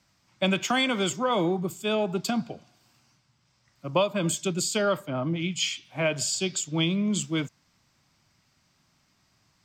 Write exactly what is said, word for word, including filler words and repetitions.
And the train of his robe filled the temple. Above him stood the seraphim. Each had six wings. With